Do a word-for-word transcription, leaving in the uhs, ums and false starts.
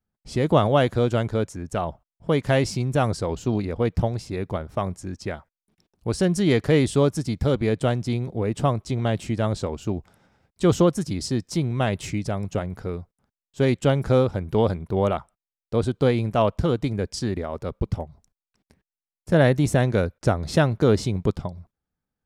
血管外科专科执照，会开心脏手术，也会通血管放支架。我甚至也可以说自己特别专精微创静脉曲张手术，就说自己是静脉曲张专科，所以专科很多很多啦，都是对应到特定的治疗的不同。再来第三个，长相个性不同。